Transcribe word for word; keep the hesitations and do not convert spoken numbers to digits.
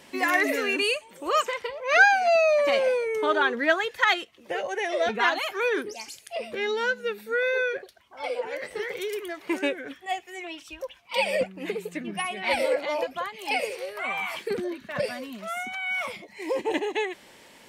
You are, sweetie. Okay, hold on really tight. That, oh, they love you got that it? fruit. Yes. They love the fruit. They're eating the fruit. Nice to meet you. Nice to meet you. Guys and, and the bunnies too. Big fat bunnies.